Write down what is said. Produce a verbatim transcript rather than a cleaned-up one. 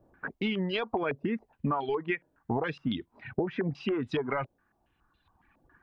и не платить налоги в России. В общем, все те граждане,